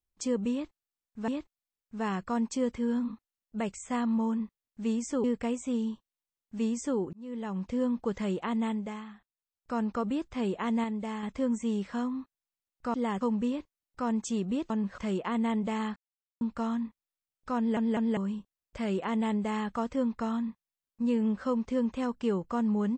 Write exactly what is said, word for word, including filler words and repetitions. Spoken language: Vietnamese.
chưa biết, và biết, và con chưa thương. Bạch Sa Môn, ví dụ như cái gì? Ví dụ như lòng thương của thầy Ananda. Con có biết thầy Ananda thương gì không? Con là không biết, con chỉ biết con thầy Ananda thương con. Con lon lon lồi, thầy Ananda có thương con, nhưng không thương theo kiểu con muốn.